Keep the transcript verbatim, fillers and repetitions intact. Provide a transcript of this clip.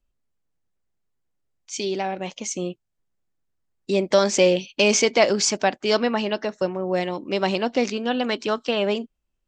Sí, la verdad es que sí. Y entonces, ese, te- ese partido me imagino que fue muy bueno. Me imagino que el Junior le metió que veinte